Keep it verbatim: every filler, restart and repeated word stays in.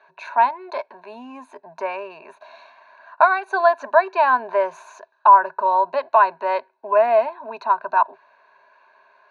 Trend these days. All right, so let's break down this article bit by bit, where we talk about